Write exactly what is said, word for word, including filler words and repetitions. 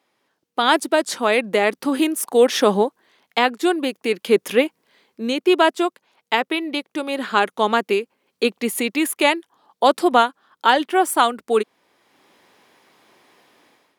পাঁচ বা ছয়ের দ্ব্যর্থহীন স্কোর সহ একজন ব্যক্তির ক্ষেত্রে নেতিবাচক অ্যাপেন্ডেক্টমির হার কমাতে একটি সিটি স্ক্যান অথবা আল্ট্রাসাউন্ড পরীক্ষা